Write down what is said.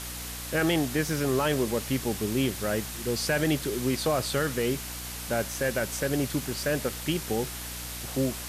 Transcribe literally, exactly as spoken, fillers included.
I mean, this is in line with what people believe, right? Those seventy-two, we saw a survey that said that seventy-two percent of people who